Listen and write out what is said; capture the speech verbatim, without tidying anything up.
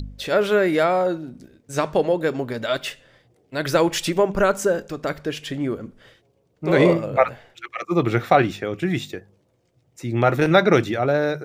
Ciarze, ja zapomogę mogę dać. Jednak za uczciwą pracę to tak też czyniłem. No, no i bardzo, bardzo dobrze, chwali się, oczywiście. Sigmar wynagrodzi, ale